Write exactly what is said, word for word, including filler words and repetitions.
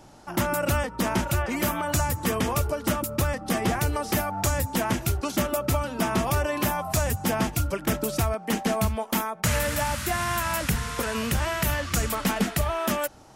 Arrecha, y yo me la llevo por sospecha. Ya no se apecha, tú solo pon la hora y la fecha, porque tú sabes bien que vamos a bellaquear, prender, trae más alcohol.